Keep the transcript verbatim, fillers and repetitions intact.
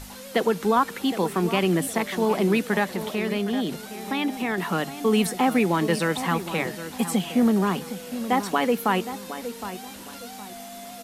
that would block people from getting the sexual and reproductive care they need. Planned Parenthood believes everyone deserves health care. It's a human right. That's why they fight